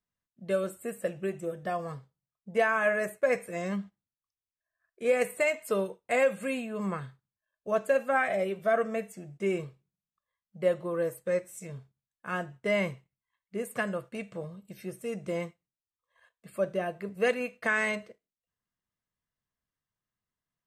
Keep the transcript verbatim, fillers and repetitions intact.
they will still celebrate the other one. Their respect, eh? He is sent to every human. Whatever uh, environment you dey, they go respect you. And then, this kind of people, if you see them, before they are very kind,